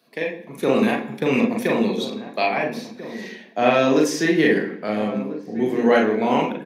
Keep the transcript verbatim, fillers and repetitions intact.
Okay, I'm feeling that. I'm feeling. I'm feeling those vibes. Uh, let's see here. Um, we're moving right along.